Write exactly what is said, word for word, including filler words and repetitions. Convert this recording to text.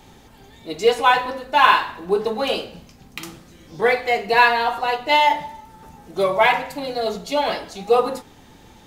And just like with the thigh, with the wing, break that guy off like that. Go right between those joints. You go between